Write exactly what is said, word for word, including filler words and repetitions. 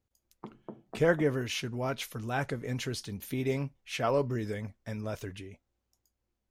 Caregivers should watch for lack of interest in feeding, shallow breathing, and lethargy.